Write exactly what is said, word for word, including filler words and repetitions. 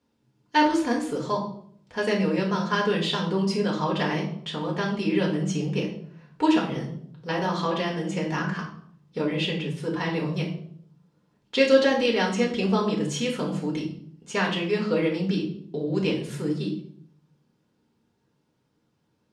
爱因斯坦死后，他在纽约曼哈顿上东区的豪宅成了当地热门景点，不少人来到豪宅门前打卡，有人甚至自拍留念。这座占地两千平方米的七层府邸，价值约合人民币五点四亿。